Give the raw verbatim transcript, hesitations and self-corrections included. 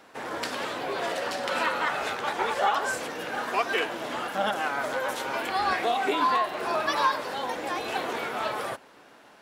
Fuck it. Fucking